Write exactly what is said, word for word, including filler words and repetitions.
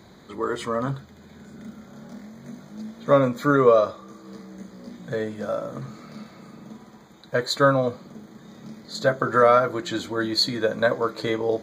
is where it's running. It's running through a, a uh, external stepper drive, which is where you see that network cable